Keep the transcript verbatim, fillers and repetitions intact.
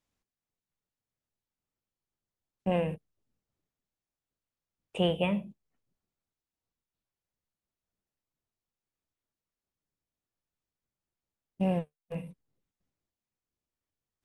हम्म। ठीक है। हम्म।